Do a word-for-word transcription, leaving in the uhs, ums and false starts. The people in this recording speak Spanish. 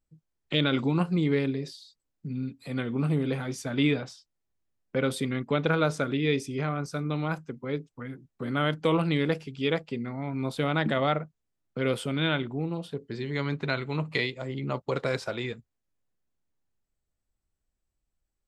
en algunos niveles, en algunos niveles hay salidas, pero si no encuentras la salida y sigues avanzando más, te puede, puede, pueden haber todos los niveles que quieras que no, no se van a acabar, pero son en algunos, específicamente en algunos que hay, hay una puerta de salida.